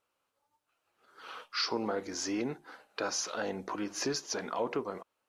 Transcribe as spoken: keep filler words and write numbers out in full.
Schon mal gesehen, dass ein Polizist sein Auto beim